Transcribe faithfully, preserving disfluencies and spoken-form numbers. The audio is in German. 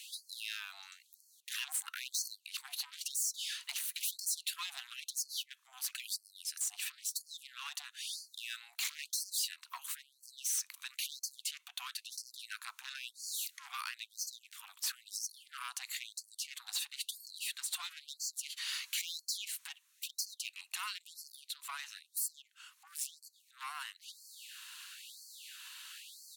die ähm, Grenzen einziehen. Ich möchte nicht, dass, ich, ich finde es so toll, wenn Leute sich mit Musik auseinandersetzen. Ich finde es toll, wenn Leute ähm, kreativ sind, auch wenn dies, wenn Kreativität bedeutet, dass es in der Kapelle über eine Produktion ist, ist eine Art der Kreativität und das finde ich toll. Ich finde es toll, wenn Menschen sich kreativ betätigen, egal in welcher Art und Weise, Musik, Malen.